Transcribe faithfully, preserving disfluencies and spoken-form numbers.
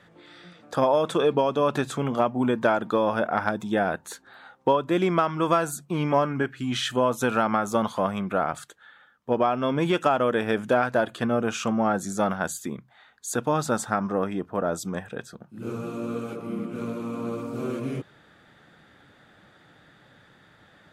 طاعات و عباداتتون قبول درگاه احدیت. با دلی مملو از ایمان به پیشواز رمضان خواهیم رفت. با برنامه قرار هفده در کنار شما عزیزان هستیم. سپاس از همراهی پر از مهرتون.